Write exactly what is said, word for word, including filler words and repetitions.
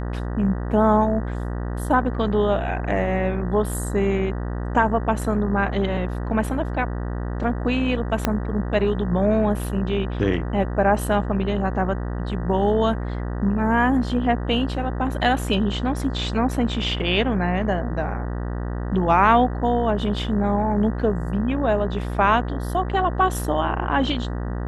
Então, sabe quando eh, você estava passando uma, eh, começando a ficar tranquilo, passando por um período bom assim de Sei. recuperação, a família já estava de boa, mas de repente ela passa, ela assim, a gente não sente, não sente cheiro, né, da, da- do álcool, a gente não nunca viu ela de fato, só que ela passou a agir